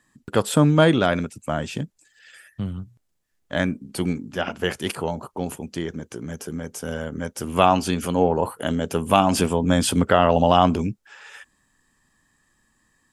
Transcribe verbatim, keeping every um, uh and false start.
Ik had zo'n medelijden met het meisje. Mm-hmm. En toen ja, werd ik gewoon geconfronteerd met, met, met, uh, met de waanzin van oorlog. En met de waanzin van mensen elkaar allemaal aandoen.